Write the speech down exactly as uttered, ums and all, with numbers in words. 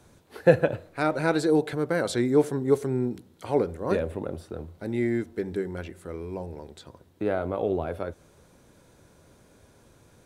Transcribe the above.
how how does it all come about? So you're from you're from Holland, right? Yeah, I'm from Amsterdam. And you've been doing magic for a long, long time. Yeah, my whole life. I